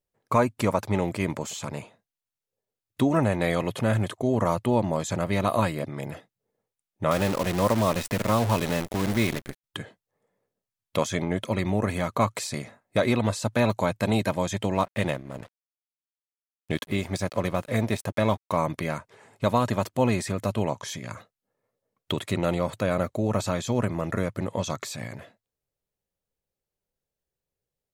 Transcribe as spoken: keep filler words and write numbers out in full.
Kaikki ovat minun kimpussani. Tuunanen ei ollut nähnyt Kuuraa tuommoisena vielä aiemmin. Nainen oli normaalisti rauhallinen kuin viilipytty. Tosin nyt oli murhia kaksi ja ilmassa pelko, että niitä voisi tulla enemmän. Nyt ihmiset olivat entistä pelokkaampia ja vaativat poliisilta tuloksia. Tutkinnanjohtajana Kuura sai suurimman ryöpyn osakseen.